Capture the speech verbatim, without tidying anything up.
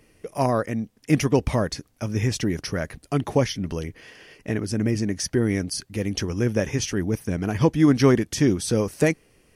are an integral part of the history of Trek, unquestionably. And it was an amazing experience getting to relive that history with them. And I hope you enjoyed it too. So thank